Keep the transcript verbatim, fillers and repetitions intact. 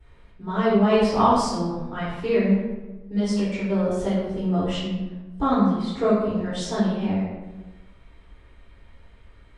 My wife's also, I fear," Mister Travilla said with emotion, fondly stroking her sunny hair.